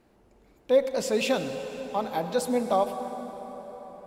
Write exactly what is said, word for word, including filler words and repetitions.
Take a session on adjustment of